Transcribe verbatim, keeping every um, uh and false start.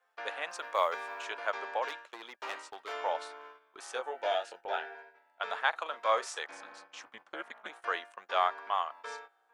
The hands of both should have the body clearly penciled across with several bars of black, and the hackle and bow sections should be perfectly free from dark marks.